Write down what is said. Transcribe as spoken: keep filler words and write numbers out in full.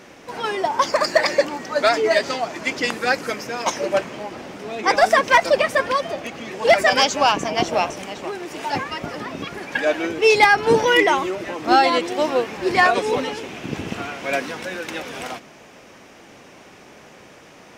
Bah, attends, dès qu'il y a une vague comme ça, on va le prendre. Attends, ça patte, regarde sa patte. Regarde sa nageoire, sa nageoire, sa nageoire. Oui, mais c'est pas la patte. Mais il est amoureux là. Oh, il est trop beau. Il est amoureux. Voilà, viens, viens, viens.